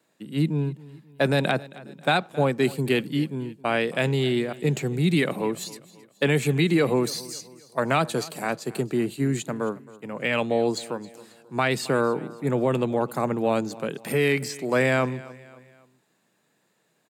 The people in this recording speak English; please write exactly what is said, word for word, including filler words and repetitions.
be eaten. And then at that point, they can get eaten by any intermediate host. And intermediate hosts are not just cats. It can be a huge number of, you know, animals. From mice are, you know, one of the more common ones, but pigs, lamb,